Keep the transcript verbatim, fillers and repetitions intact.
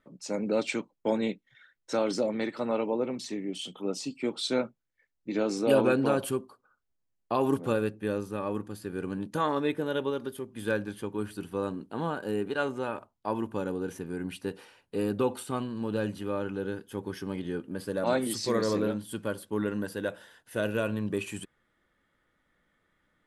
Sen daha çok pony tarzı Amerikan arabaları mı seviyorsun, klasik, yoksa biraz da Ya ben daha Avrupa çok Avrupa, mı? evet, biraz daha Avrupa seviyorum. Hani tamam, Amerikan arabaları da çok güzeldir, çok hoştur falan ama e, biraz daha Avrupa arabaları seviyorum. İşte e, doksan model civarları çok hoşuma gidiyor. Mesela Hangisi spor arabaların, mesela? süper sporların, mesela Ferrari'nin beş yüz